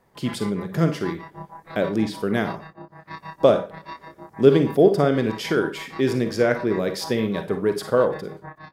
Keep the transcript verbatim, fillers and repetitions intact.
keeps him in the country, at least for now. But living full-time in a church isn't exactly like staying at the Ritz-Carlton.